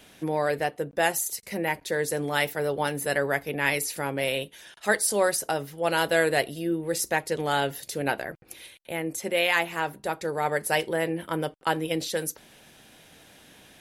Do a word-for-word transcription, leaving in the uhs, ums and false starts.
more that the best connectors in life are the ones that are recognized from a heart source of one other that you respect and love to another. And today I have Doctor Robert Zeitlin on the on the Insurance